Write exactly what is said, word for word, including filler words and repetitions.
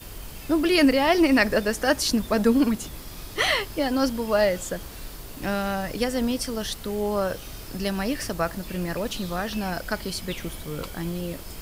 Ну, блин, реально иногда достаточно подумать, и оно сбывается. Я заметила, что для моих собак, например, очень важно, как я себя чувствую. Они